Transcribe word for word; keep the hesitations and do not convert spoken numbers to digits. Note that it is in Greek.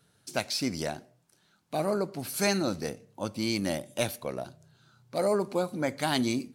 ταξίδια, παρόλο που φαίνονται ότι είναι εύκολα, παρόλο που έχουμε κάνει